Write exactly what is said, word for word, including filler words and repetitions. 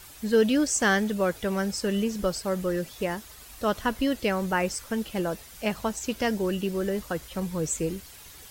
যদিও চান্দ বৰ্তমান চল্লিছ বছৰ বয়সীয়া, তথাপিও তেওঁ বাইছখন খেলত এষষ্ঠিটা গ'ল দিবলৈ সক্ষম হৈছিল।